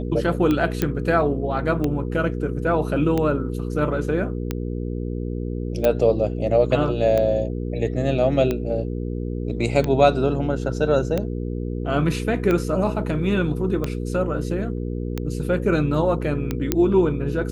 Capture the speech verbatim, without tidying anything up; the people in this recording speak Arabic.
وشافوا الاكشن بتاعه وعجبهم الكاركتر بتاعه وخلوه هو الشخصيه الرئيسيه. بجد والله، يعني هو كان اه الاثنين اللي هم اللي بيحبوا بعض دول هم الشخصيه الرئيسيه. انا مش فاكر الصراحه كان مين المفروض يبقى الشخصيه الرئيسيه، بس فاكر ان هو كان بيقولوا ان جاك